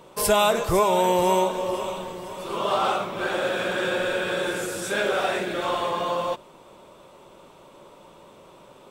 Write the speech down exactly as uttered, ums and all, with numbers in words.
سرکن تو هم مثل